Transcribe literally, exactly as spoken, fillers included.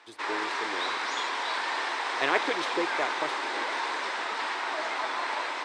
just born somewhere. And I couldn't shake that question.